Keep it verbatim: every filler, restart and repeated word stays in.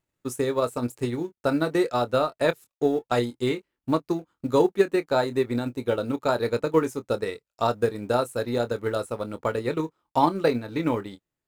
ಸೇವಾ ಸಂಸ್ಥೆಯು ತನ್ನದೇ ಆದ ಎಫ್ ಒ ಐ ಎ ಮತ್ತು ಗೌಪ್ಯತೆ ಕಾಯಿದೆ ವಿನಂತಿಗಳನ್ನು ಕಾರ್ಯಗತಗೊಳಿಸುತ್ತದೆ. ಆದ್ದರಿಂದ ಸರಿಯಾದ ವಿಳಾಸವನ್ನು ಪಡೆಯಲು ಆನ್ಲೈನ್ನಲ್ಲಿ ನೋಡಿ.